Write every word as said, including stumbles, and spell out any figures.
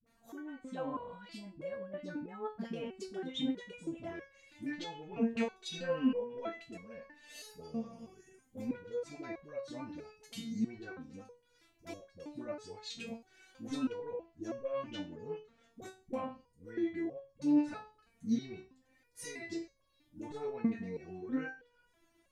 혼란스러워 하시는데 오늘 좀 명확하게 짚어주시면 좋겠습니다. 일정 부분 겹치는 업무가 있기 때문에 어, 국민들은 상당히 혼란스러워합니다. 특히 이민자분들은 더욱더 혼란스러워하시죠. 우선적으로 연방정부는 국방, 외교, 통상, 이민, 세제, 노사관계 등의 업무를